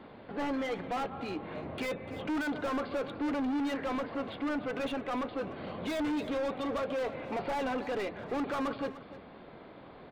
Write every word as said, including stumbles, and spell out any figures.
जहन में एक बात थी कि स्टूडेंट्स का मकसद, स्टूडेंट यूनियन का मकसद, स्टूडेंट फेडरेशन का मकसद ये नहीं कि वो तलबा के मसाइल हल करे, उनका मकसद